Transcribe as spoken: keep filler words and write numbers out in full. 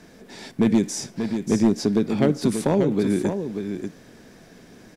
Maybe it's maybe it's maybe it's a bit hard to follow, but it,